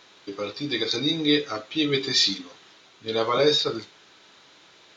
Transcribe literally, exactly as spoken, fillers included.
Le partite casalinghe a Pieve Tesino, nella palestra del